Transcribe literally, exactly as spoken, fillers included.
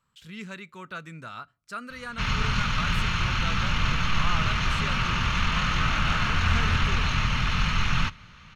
ಶ್ರೀಹರಿಕೋಟಾದಿಂದ ಚಂದ್ರಯಾನ ಮೂರನ್ನ ಹಾರಿಸಿಕೊಂಡಾಗ ಬಹಳ ಖುಷಿಯಾಯಿತು.